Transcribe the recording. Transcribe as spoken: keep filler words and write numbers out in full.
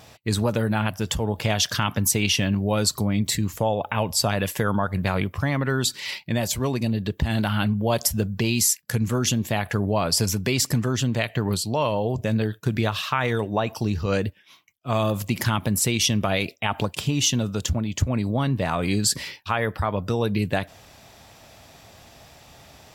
is whether or not the total cash compensation was going to fall outside of fair market value parameters. And that's really going to depend on what the base conversion factor was. As the base conversion factor was low, then there could be a higher likelihood of the compensation by application of the twenty twenty-one values, higher probability that